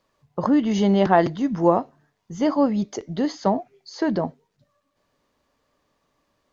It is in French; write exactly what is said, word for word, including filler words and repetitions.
Rue du Général Dubois, zéro huit, deux cents Sedan